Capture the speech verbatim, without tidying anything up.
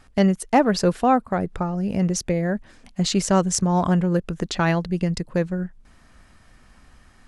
And it's ever so far," cried Polly, in despair, as she saw the small underlip of the child begin to quiver.